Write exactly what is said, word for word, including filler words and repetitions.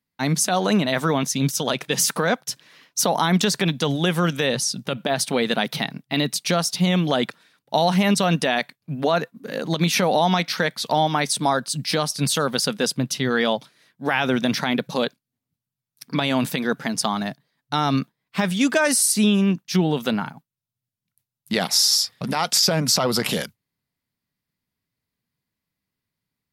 I'm selling, and everyone seems to like this script. So I'm just going to deliver this the best way that I can. And it's just him, like, all hands on deck. What? Let me show all my tricks, all my smarts, just in service of this material, rather than trying to put my own fingerprints on it. Um, have you guys seen Jewel of the Nile? Yes. Not since I was a kid.